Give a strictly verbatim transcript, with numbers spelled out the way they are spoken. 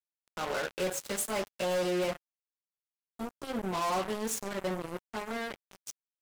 color. It's just like a mauve sort of a nude color. It's